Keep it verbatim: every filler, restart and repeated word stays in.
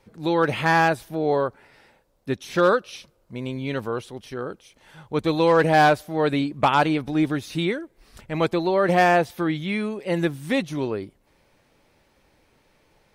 Lord has for the church, meaning universal church, what the Lord has for the body of believers here, and what the Lord has for you individually.